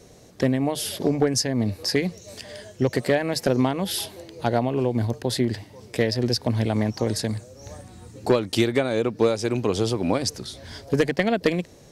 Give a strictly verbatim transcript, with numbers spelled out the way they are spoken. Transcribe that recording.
Tenemos un buen semen, ¿sí? Lo que queda en nuestras manos, hagámoslo lo mejor posible, que es el descongelamiento del semen. ¿Cualquier ganadero puede hacer un proceso como estos? Desde que tenga la técnica